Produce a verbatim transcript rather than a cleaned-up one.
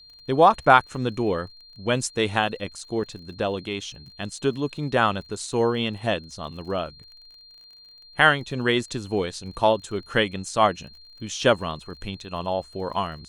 They walked back from the door, whence they had escorted the delegation, and stood looking down at the saurian heads on the rug. Harrington raised his voice and called to a Kragan sergeant, whose chevrons were painted on all four arms,